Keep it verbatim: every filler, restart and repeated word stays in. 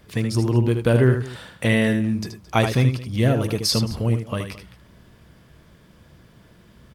things a little bit better. And I think, yeah, like at some point, like